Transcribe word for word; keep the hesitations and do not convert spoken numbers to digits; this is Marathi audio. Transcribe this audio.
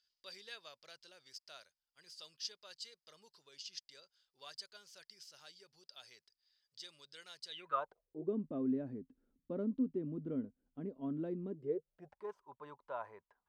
पहिल्या वापरातला विस्तार आणि संक्षेपाचे प्रमुख वैशिष्ट्य वाचकांसाठी सहाय्यभूत आहेत, जे मुद्रणाच्या युगात उगम पावले आहेत, परंतु ते मुद्रण आणि ऑनलाईनमध्ये तितकेच उपयुक्त आहेत.